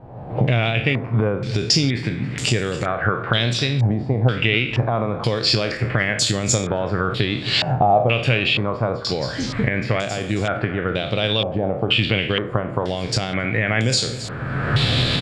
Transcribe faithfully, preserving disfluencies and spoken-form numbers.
Uh, I think the, the team used to kid her about her prancing. Have you seen her gait out on the court? She likes to prance. She runs on the balls of her feet. Uh, but I'll tell you, she knows how to score. And so I, I do have to give her that. But I love Jennifer. She's been a great friend for a long time, and, and I miss her.